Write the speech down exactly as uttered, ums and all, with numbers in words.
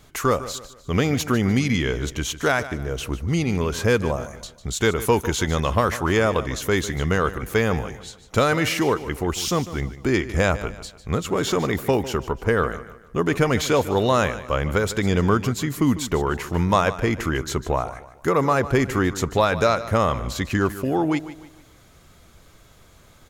Trust. The mainstream media is distracting us with meaningless headlines instead of focusing on the harsh realities facing American families. Time is short before something big happens, and that's why so many folks are preparing. They're becoming self-reliant by investing in emergency food storage from My Patriot Supply. Go to my patriot supply dot com and secure four-week